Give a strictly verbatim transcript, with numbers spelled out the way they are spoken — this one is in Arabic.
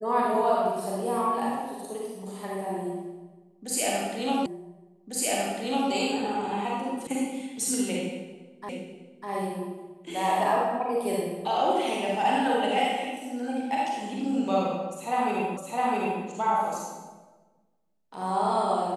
نوع اللي هو بتخلّيها عاملة أكل وتدخلي تطبخي حاجة تانية. بُصّي أنا خلّينا مب بُصّي أنا خلّينا مبدئيًا أنا أنا هاكتب بسم الله. أيوه، ده ده أول حاجة كده. آه، أول حاجة، فأنا لو لجأت لحتّة إن أنا أجيب أكل، هاجيبه من برّه، استحالة أعمله، استحالة أعمله، مش باعرف أصلًا. آه.